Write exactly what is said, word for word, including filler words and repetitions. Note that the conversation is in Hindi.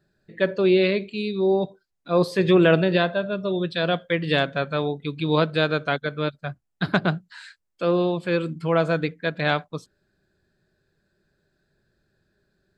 दिक्कत तो ये है कि वो उससे जो लड़ने जाता था तो वो बेचारा पिट जाता था वो, क्योंकि बहुत ज्यादा ताकतवर था। तो फिर थोड़ा सा दिक्कत है आपको।